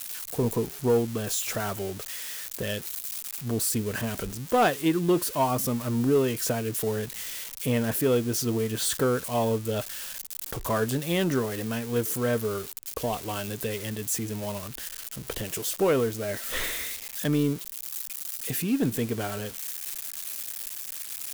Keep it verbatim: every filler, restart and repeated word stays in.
quote-unquote road less traveled, that we'll see what happens. But it looks awesome. I'm really excited for it, and I feel like this is a way to skirt all of the Picard's an android and might live forever plot line that they ended season one on. Some potential spoilers there. I mean, if you even think about it,